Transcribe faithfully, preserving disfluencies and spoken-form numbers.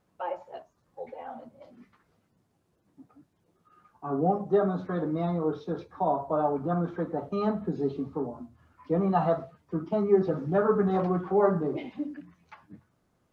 biceps pull down and in. Okay. I won't demonstrate a manual assist cough, but I will demonstrate the hand position for one. Jenny and I have, for ten years, have never been able to coordinate.